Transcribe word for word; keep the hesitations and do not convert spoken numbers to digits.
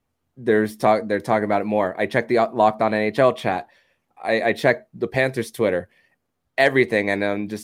there's talk. They're talking about it more. I checked the Locked On N H L chat. I, I checked the Panthers Twitter. Everything, and I'm just